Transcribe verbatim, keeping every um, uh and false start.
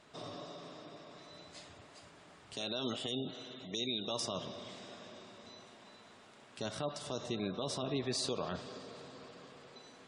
كلمح بالبصر، كخطفة البصر في السرعة.